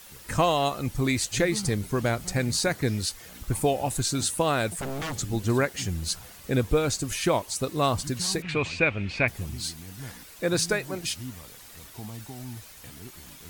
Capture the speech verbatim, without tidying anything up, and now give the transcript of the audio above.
car and police chased him for about ten seconds before officers fired from multiple directions in a burst of shots that lasted six or seven seconds. In a statement...